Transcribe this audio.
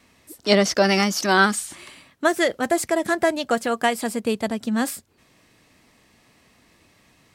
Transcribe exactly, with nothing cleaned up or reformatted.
よろしくお願いします。まず私から簡単にご紹介させていただきます。